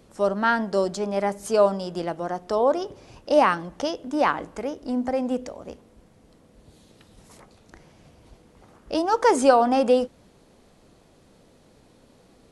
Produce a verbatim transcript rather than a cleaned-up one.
formando generazioni di lavoratori e anche di altri imprenditori. In occasione dei